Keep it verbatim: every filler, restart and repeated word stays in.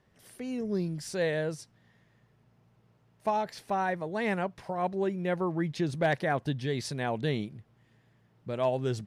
feeling says Fox five Atlanta probably never reaches back out to Jason Aldean. But all this